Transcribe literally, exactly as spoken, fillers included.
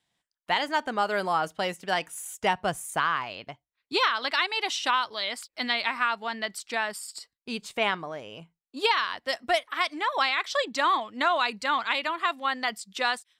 That is not the mother-in-law's place to be like, step aside. Yeah, like I made a shot list and I, I have one that's just each family. Yeah, the, but I, no, I actually don't. No, I don't. I don't have one that's just